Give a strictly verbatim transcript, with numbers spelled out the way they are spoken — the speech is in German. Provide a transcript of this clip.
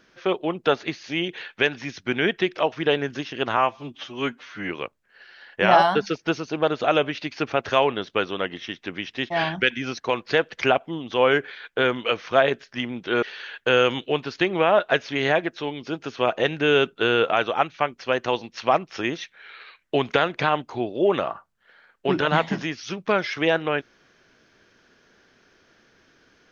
und dass ich sie, wenn sie es benötigt, auch wieder in den sicheren Hafen zurückführe. Ja, das Ja, ist, das ist immer das Allerwichtigste. Vertrauen ist bei so einer Geschichte wichtig. ja, Wenn dieses Konzept klappen soll, ähm, äh, freiheitsliebend. Äh, ähm, und das Ding war, als wir hergezogen sind, das war Ende, äh, also Anfang zwanzig zwanzig, und dann kam Corona. Und dann hatte sie es super schwer, einen neuen